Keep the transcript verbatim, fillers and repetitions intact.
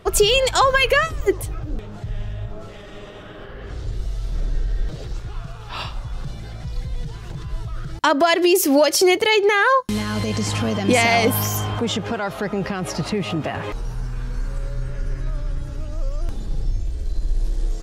fourteen? Oh my god! Are Barbies watching it right now? Now they destroy themselves. Yes. We should put our freaking constitution back.